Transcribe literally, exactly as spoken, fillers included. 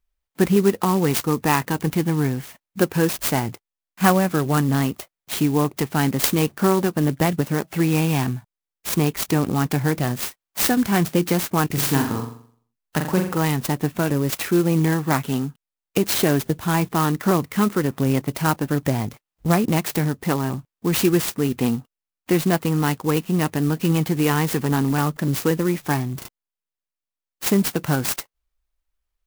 But he would always go back up into the roof, the Post said. However, one night, she woke to find the snake curled up in the bed with her at three a m Snakes don't want to hurt us, sometimes they just want to snuggle. A quick glance at the photo is truly nerve-wracking. It shows the python curled comfortably at the top of her bed, right next to her pillow, where she was sleeping. There's nothing like waking up and looking into the eyes of an unwelcome slithery friend. Since the Post.